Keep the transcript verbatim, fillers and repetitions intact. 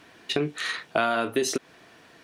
Uh, this